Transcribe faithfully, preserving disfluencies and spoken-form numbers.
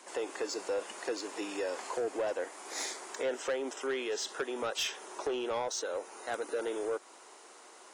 I think because of the because of the uh, cold weather. And frame three is pretty much clean also. Haven't done any work